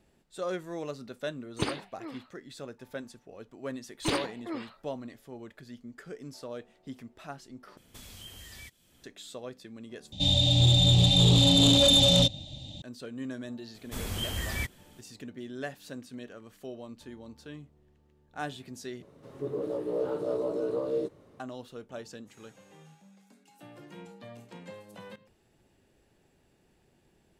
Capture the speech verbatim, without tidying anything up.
So overall, as a defender, as a left back, he's pretty solid defensive-wise, but when it's exciting is when he's bombing it forward, because he can cut inside, he can pass. It's exciting when he gets... And so Nuno Mendes is going to go to left back. This is going to be left centre mid of a four one two one two. As you can see. And also play centrally.